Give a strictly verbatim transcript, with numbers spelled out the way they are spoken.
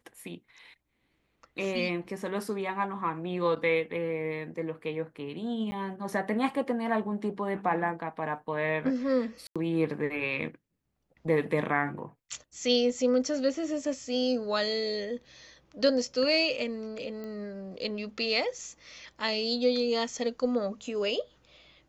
sí, Sí, eh, que solo subían a los amigos de, de, de los que ellos querían. O sea, tenías que tener algún tipo de palanca para poder ujú. subir de, de, de rango. Sí, sí, muchas veces es así, igual donde estuve en, en, en U P S, ahí yo llegué a ser como Q A,